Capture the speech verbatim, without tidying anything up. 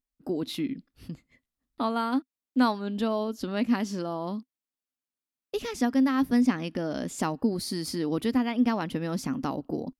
过去。好啦，那我们就准备开始咯。一开始要跟大家分享一个小故事，是我觉得大家应该完全没有想到过，